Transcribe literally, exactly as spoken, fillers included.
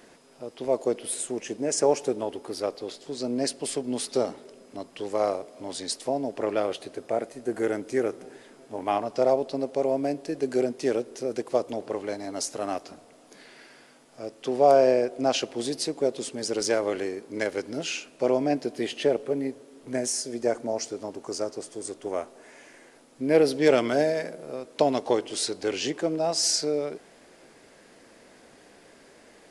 Това, което се случи днес, е още едно доказателство за неспособността на това мнозинство, на управляващите партии да гарантират нормалната работа на парламента и да гарантират адекватно управление на страната. Това е наша позиция, която сме изразявали неведнъж. Парламентът е изчерпан и днес видяхме още едно доказателство за това. Не разбираме тона, който се държи към нас.